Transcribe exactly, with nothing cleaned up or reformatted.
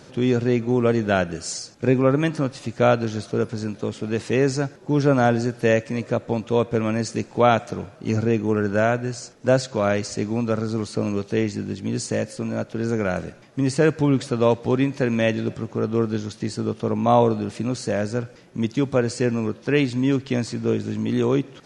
irregularidades. Regularmente notificado, o gestor apresentou sua defesa, cuja análise técnica apontou a permanência de quatro irregularidades, das quais, segundo a resolução número três de dois mil e sete, são de natureza grave. O Ministério Público Estadual, por intermédio do Procurador de Justiça, doutor Mauro Delfino César, emitiu o parecer número três mil quinhentos e dois de dois mil e oito,